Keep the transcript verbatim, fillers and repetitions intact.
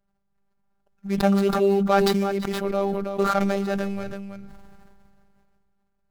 बिथांजोखौ बाथि एपिसडआव बोखारनाय जादोंमोन।